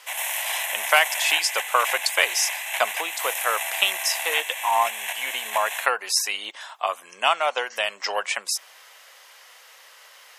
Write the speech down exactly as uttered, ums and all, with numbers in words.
In fact, she's the perfect face, complete with her painted-on beauty mark courtesy of none other than George himself.